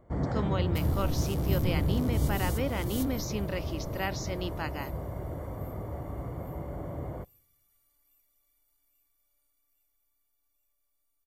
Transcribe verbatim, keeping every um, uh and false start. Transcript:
Como el mejor sitio de anime para ver anime sin registrarse ni pagar.